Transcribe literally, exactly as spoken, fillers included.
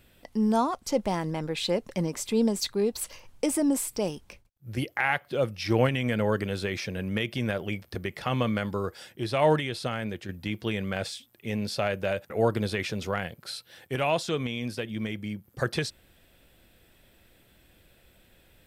Not to ban membership in extremist groups is a mistake. The act of joining an organization and making that leap to become a member is already a sign that you're deeply enmeshed inside that organization's ranks. It also means that you may be participating